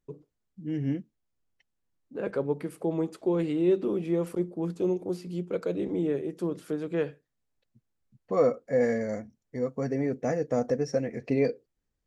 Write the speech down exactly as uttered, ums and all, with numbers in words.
Uhum. Né, acabou que ficou muito corrido, o dia foi curto e eu não consegui ir pra academia. E tu, tu fez o quê? Pô, é, eu acordei meio tarde, eu tava até pensando, eu queria.